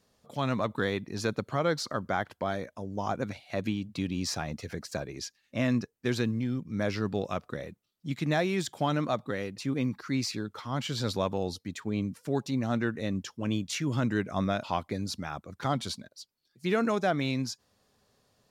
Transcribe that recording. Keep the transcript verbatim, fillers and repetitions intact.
Quantum Upgrade is that the products are backed by a lot of heavy-duty scientific studies, and there's a new measurable upgrade. You can now use Quantum Upgrade to increase your consciousness levels between fourteen hundred and twenty-two hundred on the Hawkins map of consciousness. If you don't know what that means,